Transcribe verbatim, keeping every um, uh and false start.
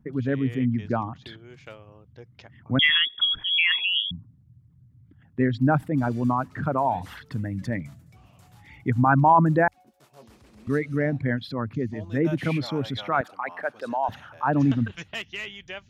it with everything you've got. When there's nothing I will not cut off to maintain. If my mom and dad, great grandparents to our kids, if they become a source of strife, I cut them off. I don't even. Yeah, you definitely.